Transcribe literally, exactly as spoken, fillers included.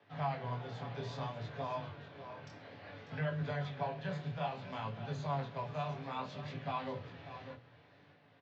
Chicago on this what this song is called. The new record's actually called Just a Thousand Miles, but this song is called Thousand Miles from Chicago.